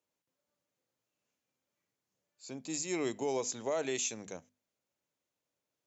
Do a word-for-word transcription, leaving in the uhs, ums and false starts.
синтезируй голос льва лещенко